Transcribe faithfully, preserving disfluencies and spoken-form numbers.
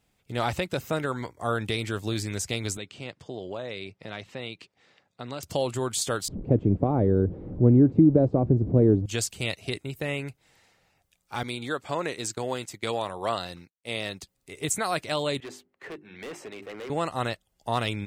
You know, I think the Thunder are in danger of losing this game because they can't pull away, and I think unless Paul George starts catching fire, when your two best offensive players just can't hit anything, I mean, your opponent is going to go on a run, and it's not like L A just couldn't miss anything. They went on a, on a